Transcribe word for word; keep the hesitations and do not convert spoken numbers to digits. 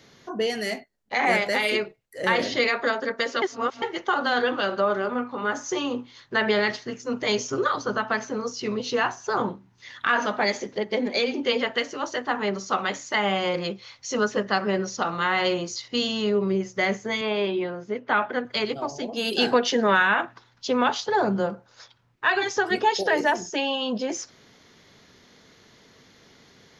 saber, né? E É, até aí, fica. aí É, chega pra outra pessoa e fala, vai ver tal dorama. Dorama, como assim? Na minha Netflix não tem isso, não. Só tá aparecendo uns filmes de ação. Ah, só aparece entretenimento. Ele entende até se você tá vendo só mais série, se você tá vendo só mais filmes, desenhos e tal, pra ele conseguir e nossa, continuar te mostrando. Agora, sobre que questões coisa. assim, de